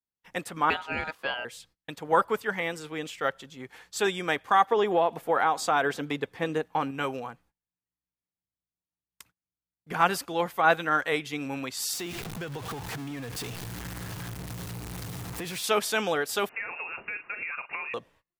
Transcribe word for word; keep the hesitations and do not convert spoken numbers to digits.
and to mind your affairs, and to work with your hands as we instructed you, so you may properly walk before outsiders and be dependent on no one. God is glorified in our aging when we seek biblical community. These are so similar. It's so